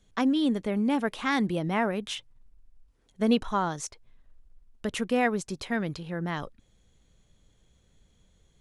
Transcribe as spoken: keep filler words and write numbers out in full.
I mean that there never can be a marriage." Then he paused, but Tregear was determined to hear him out.